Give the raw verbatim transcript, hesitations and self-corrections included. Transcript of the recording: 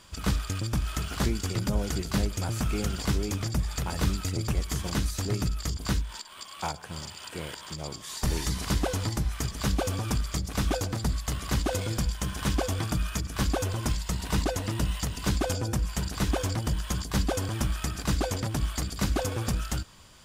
Creaking noises make my skin creep. I need to get some sleep. I can't get no sleep.